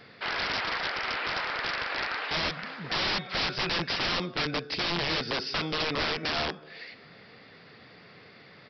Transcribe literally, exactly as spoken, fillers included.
President Trump and the team he is assembling right now